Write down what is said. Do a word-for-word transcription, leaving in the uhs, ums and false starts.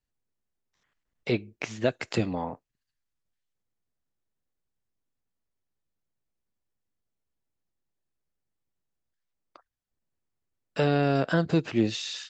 Exactement. Euh, un peu plus.